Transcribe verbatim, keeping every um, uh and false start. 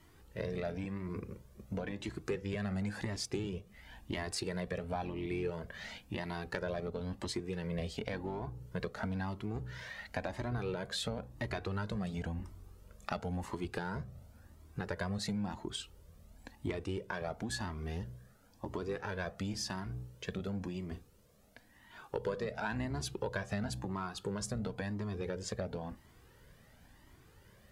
Ε, δηλαδή, μπορεί η παιδεία να μην χρειαστεί για, έτσι, για να υπερβάλλουν λίγο, για να καταλάβει ο κόσμος πόση δύναμη να έχει. Εγώ, με το coming out μου, κατάφερα να αλλάξω εκατό άτομα γύρω μου. Από ομοφοβικά να τα κάνω συμμάχους. Γιατί αγαπούσαν με, οπότε αγαπήσαν και τούτον που είμαι. Οπότε, αν ένας, ο καθένας που μας, που είμαστε το πέντε με δέκα τοις εκατό,